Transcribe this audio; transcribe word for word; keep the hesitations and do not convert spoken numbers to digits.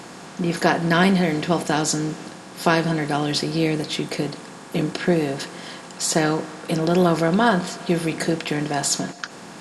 you've got nine hundred twelve thousand five hundred dollars a year that you could improve. So in a little over a month, you've recouped your investment.